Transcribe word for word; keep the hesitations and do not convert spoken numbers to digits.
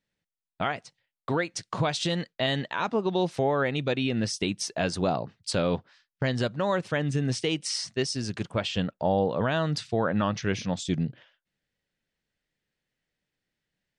All right. Great question, and applicable for anybody in the States as well. So friends up north, friends in the States, this is a good question all around for a non-traditional student.